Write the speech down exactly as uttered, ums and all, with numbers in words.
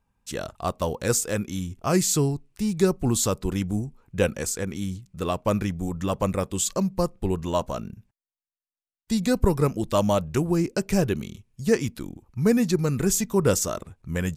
atau S N I I S O tiga puluh satu ribu dan S N I delapan ribu delapan ratus empat puluh delapan. Tiga program utama The Way Academy, yaitu Manajemen Risiko Dasar, Manajemen